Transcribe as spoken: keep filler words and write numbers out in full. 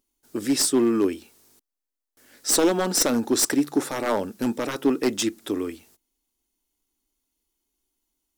Visul lui. Solomon s-a încuscrit cu Faraon, împăratul Egiptului.